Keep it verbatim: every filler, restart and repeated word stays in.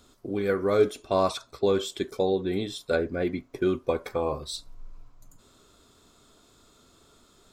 Where roads pass close to colonies, they may be killed by cars.